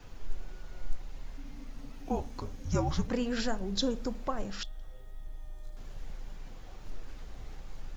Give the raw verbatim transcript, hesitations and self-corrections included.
Okko, я уже приезжал, Джой тупая.